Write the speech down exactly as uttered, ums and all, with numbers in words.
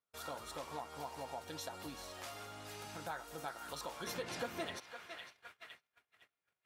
Let's go, let's go, come on, come on, come on, come on, finish that, please. Put it back up, put it back up, let's go. Good finish, good finish, good finish.